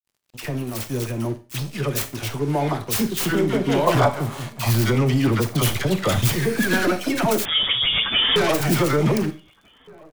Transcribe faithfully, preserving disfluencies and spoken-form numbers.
kennen aus dieser Sendung, wie ihre Westentasche. Guten Morgen, Markus. Schönen guten Morgen, Markus. Diese Sendung, wie ihre Westentasche, kenne ich gar nicht. Ja, aber ihn aus dieser Sendung.